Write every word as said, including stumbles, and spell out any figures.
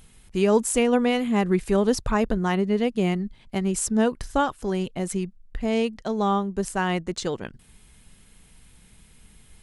The old sailorman had refilled his pipe and lighted it again, and he smoked thoughtfully as he pegged along beside the children.